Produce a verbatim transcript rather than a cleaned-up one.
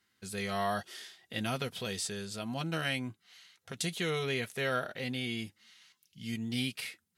as they are in other places. I'm wondering particularly if there are any unique